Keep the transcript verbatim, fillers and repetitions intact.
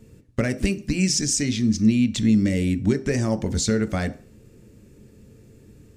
But I think these decisions need to be made with the help of a certified